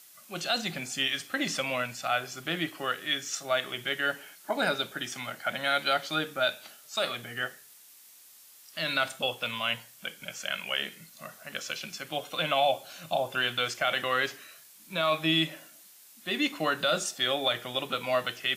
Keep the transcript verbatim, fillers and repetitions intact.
which as you can see is pretty similar in size. The Baby Core is slightly bigger, probably has a pretty similar cutting edge actually, but slightly bigger. And that's both in length, thickness, and weight, or I guess I shouldn't say both, in all, all three of those categories. Now the Baby Core does feel like a little bit more of a K